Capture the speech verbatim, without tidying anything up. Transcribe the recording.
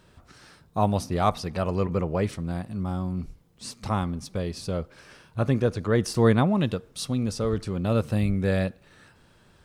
almost the opposite, got a little bit away from that in my own time and space. So I think that's a great story. And I wanted to swing this over to another thing that